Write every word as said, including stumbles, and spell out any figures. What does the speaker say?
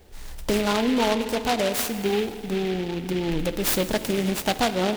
tem lá um nome que aparece do, do, do, da pessoa para quem a gente está pagando.